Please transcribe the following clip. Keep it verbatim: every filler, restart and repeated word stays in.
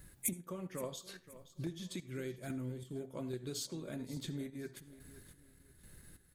In contrast, digitigrade animals walk on their distal and intermediate